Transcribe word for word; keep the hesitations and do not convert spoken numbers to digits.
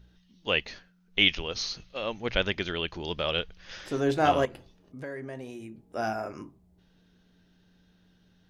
like ageless, um, which I think is really cool about it. So there's not um, like very many um,